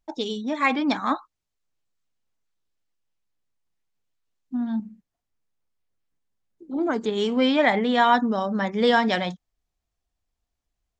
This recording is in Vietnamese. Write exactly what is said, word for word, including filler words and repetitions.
Chị với hai đứa nhỏ. Ừ. Đúng rồi chị, Quy với lại Leon rồi mà Leon dạo này